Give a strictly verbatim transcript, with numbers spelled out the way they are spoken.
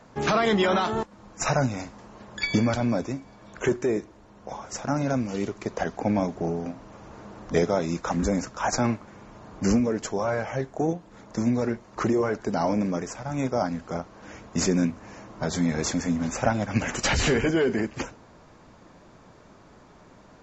사랑해 미연아. 사랑해. 이 말 한마디? 그때 와, 사랑이란 말이 이렇게 달콤하고 내가 이 감정에서 가장 누군가를 좋아하고 누군가를 그리워할 때 나오는 말이 사랑해가 아닐까. 이제는 나중에 여자친구 생기면 사랑해란 말도 자주 해줘야 되겠다.